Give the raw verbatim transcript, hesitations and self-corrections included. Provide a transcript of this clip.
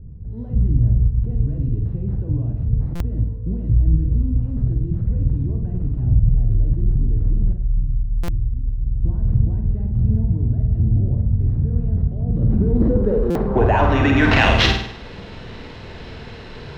Legendary. Get ready to chase the rush. Spin, win, and redeem instantly straight to your bank account at Legends with a Z. Slots, blackjack, keno, roulette, and more. Experience all the thrills of Vegas without leaving your couch.